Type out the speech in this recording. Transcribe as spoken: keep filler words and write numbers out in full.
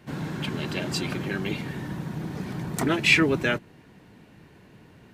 Turn that down so you can hear me. I'm not sure what that